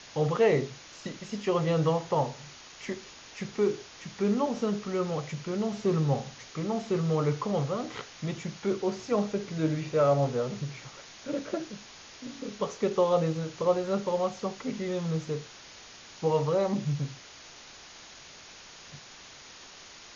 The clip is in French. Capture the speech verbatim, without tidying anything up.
En vrai, si, si tu reviens dans le temps, tu, tu peux, tu peux non simplement, tu peux non seulement, tu peux non seulement le convaincre, mais tu peux aussi en fait le lui faire à l'envers du futur. Parce que tu auras des, t'auras des informations que lui-même ne sait. Pour vraiment.